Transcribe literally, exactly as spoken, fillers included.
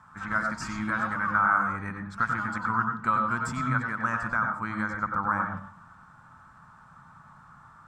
As you guys can see, you guys are getting annihilated, and especially if it's a good, good, good team, you guys get landed down before you guys get up the ramp.